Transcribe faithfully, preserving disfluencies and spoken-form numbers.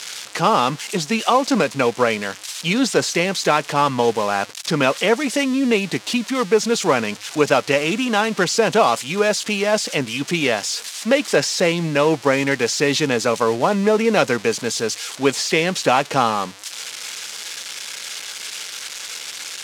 Com is the ultimate no-brainer. Use the Stamps dot com mobile app to mail everything you need to keep your business running with up to eighty-nine percent off U S P S and U P S. Make the same no-brainer decision as over one million other businesses with Stamps dot com.